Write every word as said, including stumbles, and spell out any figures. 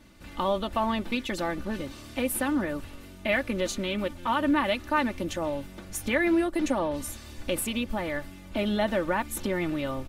All of the following features are included: a sunroof, air conditioning with automatic climate control, steering wheel controls, a C D player, a leather-wrapped steering wheel,